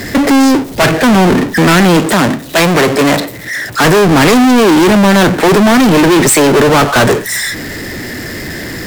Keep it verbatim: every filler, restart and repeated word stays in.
பட்டு நூல் நாணயத்தான் பயன்படுத்தினர். அது மழை நீர் ஈரமானால் போதுமான இழுவை விசையை உருவாக்காது.